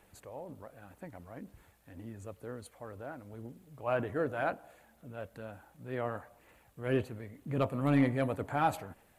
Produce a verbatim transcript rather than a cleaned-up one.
installed. I think I'm right. And he is up there as part of that, and we're glad to hear that, that uh, they are ready to be, get up and running again with their pastor.